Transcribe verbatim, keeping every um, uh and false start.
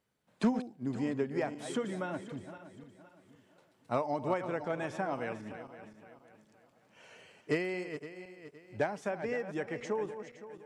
Tout nous vient de lui, absolument tout. Alors, on doit être reconnaissant envers lui. Et dans sa Bible, il y a quelque chose